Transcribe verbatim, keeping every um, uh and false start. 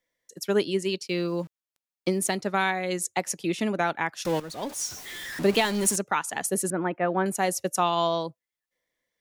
It's really easy to incentivize execution without actual results. But again, this is a process. This isn't like a one size fits all